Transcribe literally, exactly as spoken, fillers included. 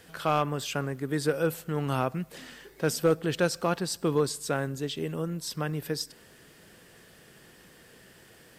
Chakra muss schon eine gewisse Öffnung haben, dass wirklich das Gottesbewusstsein sich in uns manifestiert.